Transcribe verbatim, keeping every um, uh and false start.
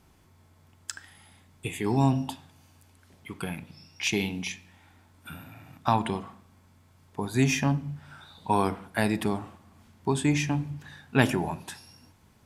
If you want, you can change uh, author position or editor position like you want.